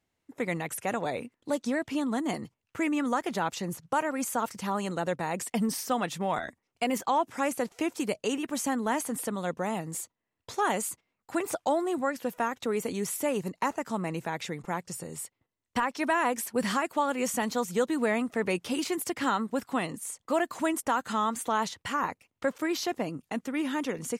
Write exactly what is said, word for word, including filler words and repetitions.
for your next getaway, like European linen, premium luggage options, buttery soft Italian leather bags, and so much more. And is all priced at fifty to eighty percent less than similar brands. Plus, Quince only works with factories that use safe and ethical manufacturing practices. Pack your bags with high-quality essentials you'll be wearing for vacations to come with Quince. Go to quince.com slash pack for free shipping and three sixty-five